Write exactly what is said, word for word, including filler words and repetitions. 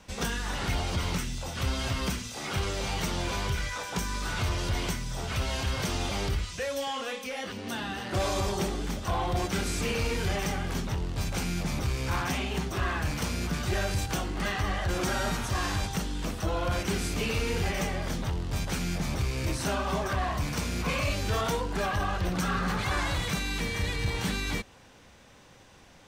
They wanna get mine. Gold on the ceiling. I ain't mine. Just a matter of time before you steal it. It's alright. Ain't no God in my